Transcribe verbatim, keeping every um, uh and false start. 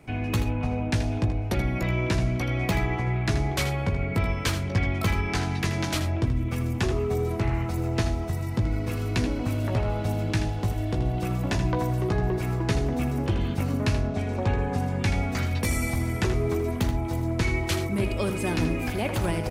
Mit unserem Flatrate